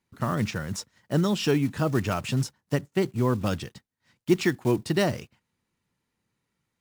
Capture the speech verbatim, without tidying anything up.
car insurance, and they'll show you coverage options that fit your budget. Get your quote today